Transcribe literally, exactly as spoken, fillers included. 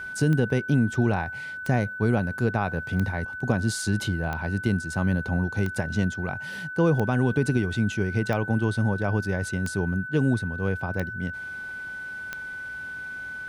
真的被印出来，在微软的各大的平台，不管是实体的、啊、还是电子上面的通路可以展现出来。各位伙伴如果对这个有兴趣，也可以加入工作生活家或者 I C N 四，我们任务什么都会发在里面。